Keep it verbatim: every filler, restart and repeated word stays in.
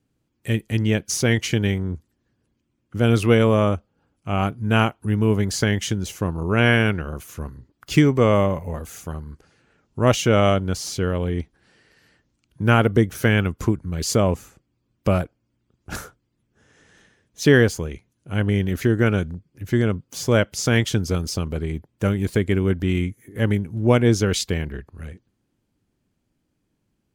and, and yet sanctioning Venezuela, uh, not removing sanctions from Iran or from Cuba or from Russia necessarily. Not a big fan of Putin myself, but seriously, I mean, if you're gonna if you're gonna slap sanctions on somebody, don't you think it would be? I mean, what is our standard, right?